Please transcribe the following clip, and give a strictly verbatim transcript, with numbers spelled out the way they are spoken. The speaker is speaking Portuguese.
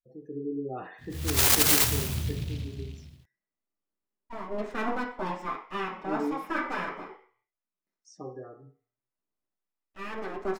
tentando melhorar. Ah, me fala uma coisa, é doce ou salgada? Salgado. Ah, não, então